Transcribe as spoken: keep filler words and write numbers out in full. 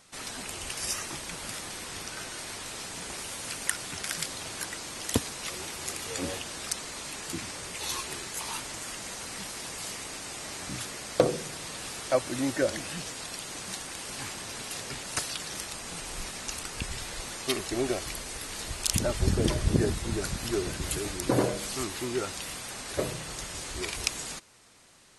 Help with your gun. Ừ, chín rồi. Đã cũng cần giờ giờ giờ giờ. Ừ, chín rồi.